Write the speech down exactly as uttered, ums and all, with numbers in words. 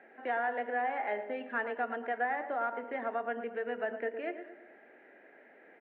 प्यारा लग रहा है, ऐसे ही खाने का मन कर रहा है, तो आप इसे हवा बंद डिब्बे में बंद करके